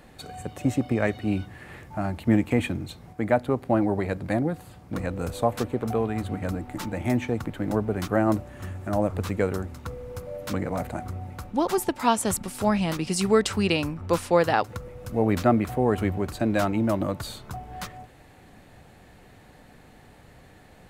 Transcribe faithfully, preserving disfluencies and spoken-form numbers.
At T C P I P uh, Communications, we got to a point where we had the bandwidth, we had the software capabilities, we had the, the handshake between orbit and ground, and all that put together, we get lifetime. What was the process beforehand? Because you were tweeting before that. What we've done before is we would send down email notes